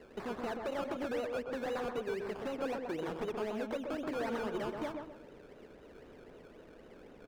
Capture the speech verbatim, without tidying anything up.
Licenciado, tengo que yo estoy ya en la botella de sección con las firmas, que le pongo muy contento y le damos las gracias.